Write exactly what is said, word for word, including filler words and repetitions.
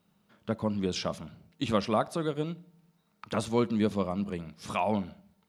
Da konnten wir es schaffen. Ich war Schlagzeugerin, das wollten wir voranbringen. Frauen.